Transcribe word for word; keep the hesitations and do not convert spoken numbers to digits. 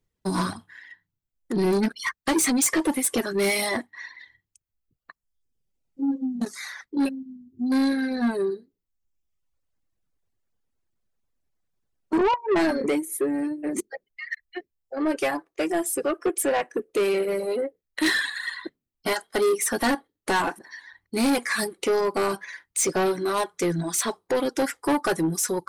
ああ、うん、でもやっぱり寂しかったですけどね。うん。うん、うん。そうなんです。そのギャップがすごく辛くて、やっぱり育ったね、環境が違うなっていうのは札幌と福岡でもそう